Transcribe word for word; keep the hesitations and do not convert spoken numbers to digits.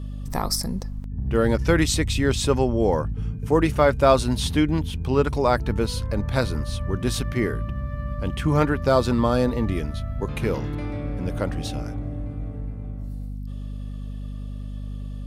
thousand. During a thirty-six year civil war, forty-five thousand students, political activists, and peasants were disappeared, and two hundred thousand Mayan Indians were killed in the countryside.